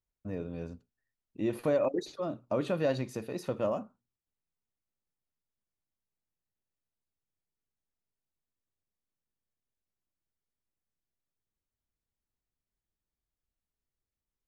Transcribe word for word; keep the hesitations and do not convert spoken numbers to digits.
Maneiro mesmo. E foi a última, a última viagem que você fez? Foi pra lá?